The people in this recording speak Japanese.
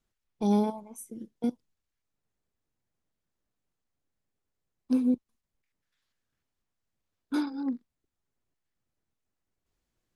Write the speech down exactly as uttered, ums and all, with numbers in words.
えー、ですよね。うんうんうん